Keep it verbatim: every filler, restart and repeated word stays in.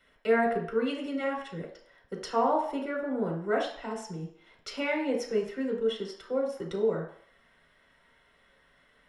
Ere I could breathe again after it, the tall figure of a woman rushed past me, tearing its way through the bushes towards the door.